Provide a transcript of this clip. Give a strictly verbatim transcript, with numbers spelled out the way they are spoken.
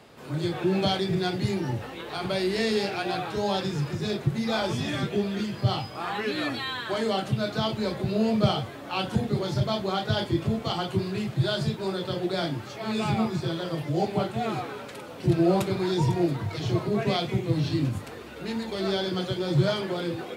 mwenye kuumba ardhi na mbingu, ambaye yeye anatoa riziki zetu bila sisi kumlipa. Kwa hiyo hatuna tabu ya kumuomba atupe, kwa sababu hata akitupa hatumlipi. Sasa sisi tunaona tabu gani? Mwenyezi Mungu si anataka kuombwa tu, tumuombe Mwenyezi Mungu kesho kutwa atupe ushindi. Mimi kwenye yale matangazo yangu wale